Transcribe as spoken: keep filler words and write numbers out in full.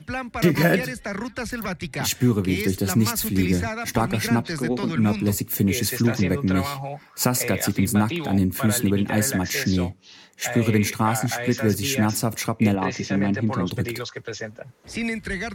Ich spüre, wie ich durch das Nichts fliege. Starker Schnappgeruch und unablässig finnisches Fluchen wecken mich. Saskia zieht uns nackt an den Füßen über den Eismatschschnee. Ich spüre den Straßensplit, der sich schmerzhaft schrapnellartig in meinen Hintern drückt.